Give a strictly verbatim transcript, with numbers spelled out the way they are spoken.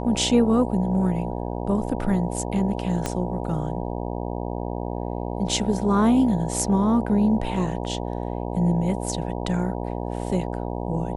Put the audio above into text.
When she awoke in the morning, both the prince and the castle were gone, and she was lying on a small green patch in the midst of a dark, thick wood.